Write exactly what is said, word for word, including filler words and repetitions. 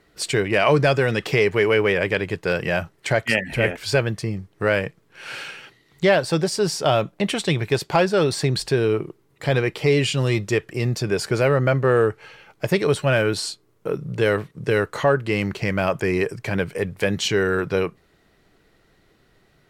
It's true. Yeah. Oh, now they're in the cave. Wait, wait, wait. I got to get the, yeah. Track, yeah, track yeah. seventeen. Right. Yeah. So this is uh, interesting because Paizo seems to kind of occasionally dip into this. Cause I remember, I think it was when I was, uh, their, their card game came out, the kind of adventure, the,